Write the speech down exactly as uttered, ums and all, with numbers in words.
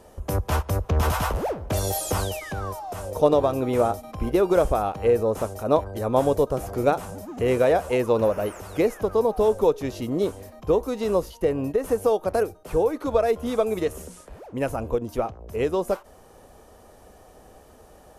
この番組はビデオグラファー映像作家の山本佑が映画や映像の話題、ゲストとのトークを中心に独自の視点で世相を語る教育バラエティ番組です。皆さんこんにちは。映像作